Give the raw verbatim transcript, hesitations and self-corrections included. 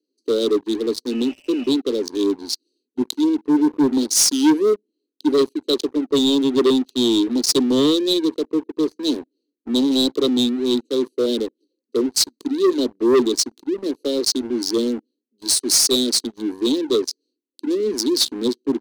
história de relacionamento também pelas redes, do que um público massivo que vai ficar te acompanhando durante uma semana e daqui a pouco pensa, não, não é para mim, e cai fora. Então se cria uma bolha, se cria uma falsa ilusão de sucesso, de vendas, que não existe, mesmo porque